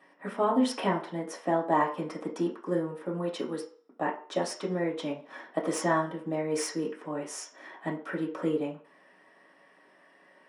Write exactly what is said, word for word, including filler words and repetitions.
Her father's countenance fell back into the deep gloom from which it was but just emerging at the sound of Mary's sweet voice and pretty pleading.